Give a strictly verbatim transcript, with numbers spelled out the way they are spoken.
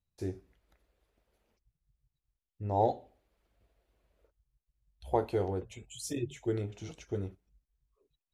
T. Non. Trois cœurs, ouais. Tu, tu sais, tu connais, je te jure, tu connais.